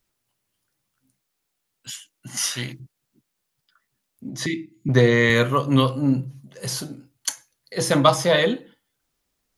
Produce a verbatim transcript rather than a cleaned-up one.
Sí. Sí, de Ro no, mm, es es en base a él,